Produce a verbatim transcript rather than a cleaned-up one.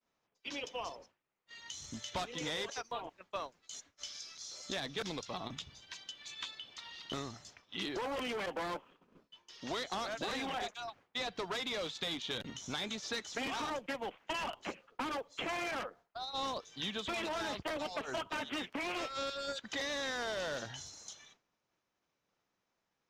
Give me the phone. You fucking ape. That phone. The phone. Yeah, give him the phone. Uh, you. Where were you at, bro? Where, uh, where you at? Be at the radio station. ninety-six. Man, I don't give a fuck. I don't care. Oh, you just want to understand what the fuck I just did? I don't care.